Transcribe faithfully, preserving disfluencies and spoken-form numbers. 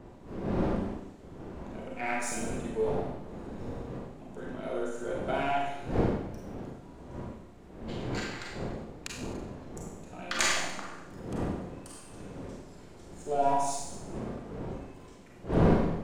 accent, if you will. I'll bring my other thread back. Tie it down. Floss.